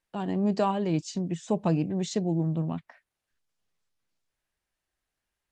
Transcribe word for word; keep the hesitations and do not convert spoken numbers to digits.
hani müdahale için bir sopa gibi bir şey bulundurmak.